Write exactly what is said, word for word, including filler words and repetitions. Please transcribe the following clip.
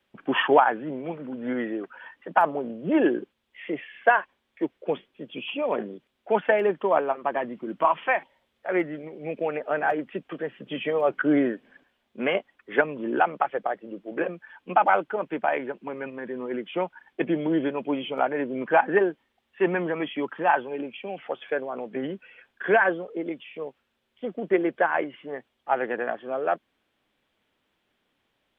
pour choisir moun pour diriger. C'est pas mon deal, c'est ça que constitution dit. Conseil électoral là pas dire que le parfait. Ça veut dire nous connaissons en Haïti toute institution en crise. Mais j'aime dire là pas fait partie du problème. On pas le camper par exemple moi même maintenant élection et puis moi arriver dans position là et puis nous craser. C'est même je monsieur crase une élection, force faire dans nos pays, crase une élection qui coûte l'État haïtien avec international là.